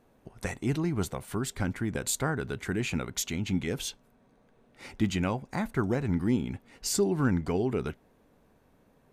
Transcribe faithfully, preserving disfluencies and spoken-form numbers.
that Italy was the first country that started the tradition of exchanging gifts? Did you know, after red and green, silver and gold are the